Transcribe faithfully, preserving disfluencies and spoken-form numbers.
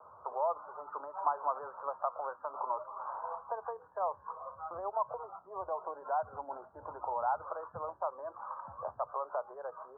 O Óbidos, gentilmente, mais uma vez aqui vai estar conversando conosco. Prefeito Celso, veio uma comitiva de autoridades do município de Colorado para esse lançamento dessa plantadeira aqui